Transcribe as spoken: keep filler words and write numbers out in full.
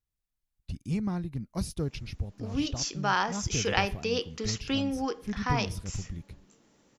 Die ehemaligen ostdeutschen Sportler Which bus should I take to Springwood Heights?